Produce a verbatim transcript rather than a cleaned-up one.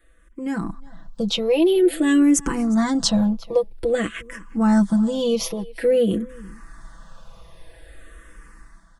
No, the geranium flowers by a lantern look black, while the leaves look green.